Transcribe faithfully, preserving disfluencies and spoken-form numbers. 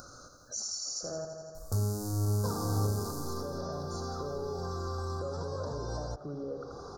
S